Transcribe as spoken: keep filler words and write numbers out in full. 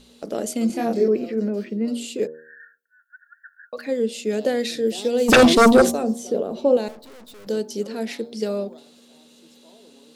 的，线下的我一直没有时间去。我开始学，但是学了一段时间就放弃了。后来就觉得吉他是比较